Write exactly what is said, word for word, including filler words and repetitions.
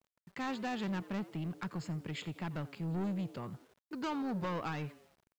Každá žena predtým, ako sem prišli kabelky Louis Vuitton, k domu bol aj